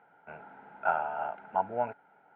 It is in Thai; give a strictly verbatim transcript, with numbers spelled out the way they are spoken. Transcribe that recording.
เอ่อมะม่วง